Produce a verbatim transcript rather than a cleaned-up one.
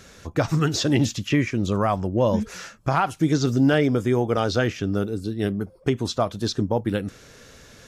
governments and institutions around the world, perhaps because of the name of the organization that, you know, people start to discombobulate.